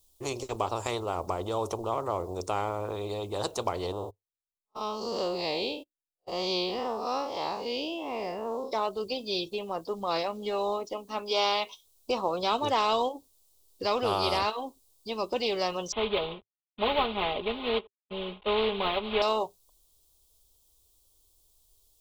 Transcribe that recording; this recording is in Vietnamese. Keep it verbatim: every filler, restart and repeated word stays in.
riêng cho bà thôi hay là bà vô trong đó rồi người ta giải thích cho bà vậy luôn? Con cứ nghĩ tại vì nó có trả ý hay là nó cho tôi cái gì khi mà tôi mời ông vô trong tham gia cái hội nhóm ở đâu, đâu có được gì À, đâu. Nhưng mà có điều là mình xây dựng mối quan hệ giống như ừ, tôi mời ông vô